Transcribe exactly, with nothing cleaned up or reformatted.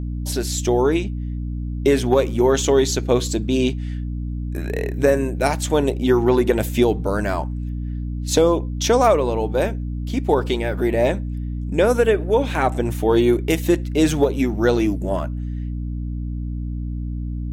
else's story is what your story is supposed to be, then that's when you're really going to feel burnout. So chill out a little bit, keep working every day, know that it will happen for you if it is what you really want.